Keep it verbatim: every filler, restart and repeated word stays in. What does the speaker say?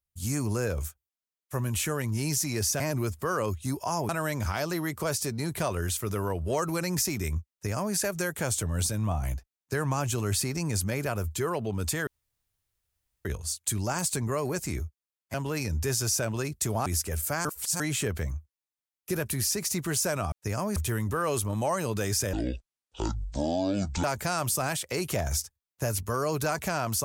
you live. From ensuring easy assembly, and with Burrow, you always honoring highly requested new colors for their award-winning seating, they always have their customers in mind. Their modular seating is made out of durable materials to last and grow with you. Assembly and disassembly to always get fast, free shipping. Get up to sixty percent off. They always during Burrow's Memorial Day sale at burrow dot com slash ACAST. That's burrow dot com.